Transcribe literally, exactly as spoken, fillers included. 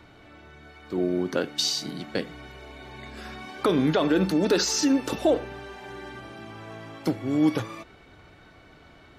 读得疲惫，更让人读得心痛，读得